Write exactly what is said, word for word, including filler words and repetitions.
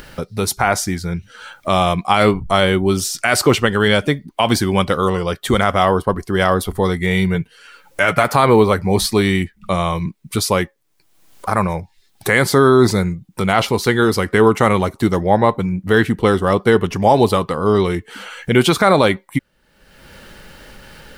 this past season. Um, I I was at Scotiabank Arena. I think obviously we went there early, like two and a half hours, probably three hours before the game. And at that time, it was like mostly um, just like, I don't know, dancers and the national singers. Like they were trying to like do their warm up, and very few players were out there. But Jamal was out there early, and it was just kind of like